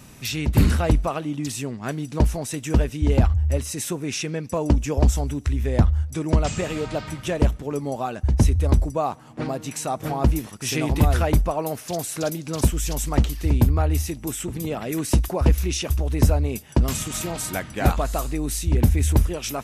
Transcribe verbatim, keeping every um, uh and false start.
J'ai été trahi par l'illusion, amie de l'enfance et du rêve hier. Elle s'est sauvée, je sais même pas où, durant sans doute l'hiver. De loin la période la plus galère pour le moral. C'était un coup bas, on m'a dit que ça apprend à vivre, que j'ai été trahi par l'enfance, l'ami de l'insouciance m'a quitté. Il m'a laissé de beaux souvenirs et aussi de quoi réfléchir pour des années. L'insouciance n'a pas tardé aussi, elle fait souffrir, je la